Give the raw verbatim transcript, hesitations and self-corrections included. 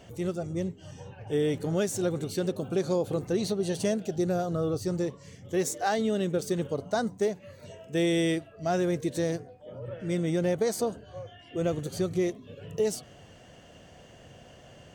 Sino también, eh, como es la construcción del complejo fronterizo Pichachén, que tiene una duración de tres años, una inversión importante de más de veintitrés mil millones de pesos, una construcción que es